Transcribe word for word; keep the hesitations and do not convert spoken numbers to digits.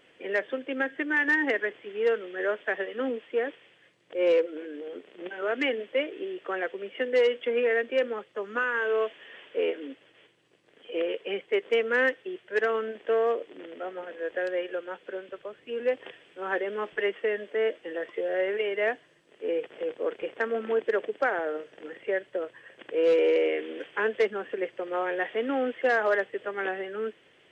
En las últimas semanas he recibido numerosas denuncias eh, nuevamente, y con la Comisión de Derechos y Garantías hemos tomado eh, eh, este tema, y pronto, vamos a tratar de ir lo más pronto posible, nos haremos presente en la ciudad de Vera, este, porque estamos muy preocupados, ¿no es cierto? Eh, antes no se les tomaban las denuncias, ahora se toman las denuncias